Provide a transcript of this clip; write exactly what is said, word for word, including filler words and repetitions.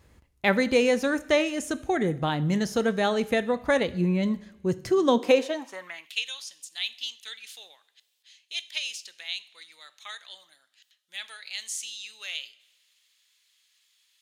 Every Day is Earth Day is supported by Minnesota Valley Federal Credit Union with two locations in Mankato since nineteen thirty-four. It pays to bank where you are part owner. Member N C U A.